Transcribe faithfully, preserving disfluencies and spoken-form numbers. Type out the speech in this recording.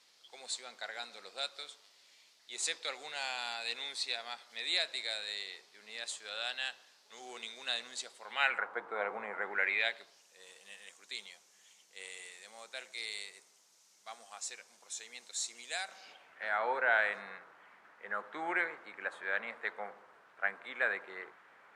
cómo se iban cargando los datos, y excepto alguna denuncia más mediática de, de Unidad Ciudadana, no hubo ninguna denuncia formal respecto de alguna irregularidad que, eh, en el escrutinio. Eh, de modo tal que vamos a hacer un procedimiento similar eh, ahora en, en octubre, y que la ciudadanía esté con, tranquila de que